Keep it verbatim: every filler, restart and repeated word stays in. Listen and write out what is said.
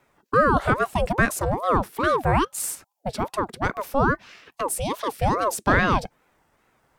I'll have a think about some of your favourites, which I've talked about before, and see if you feel inspired.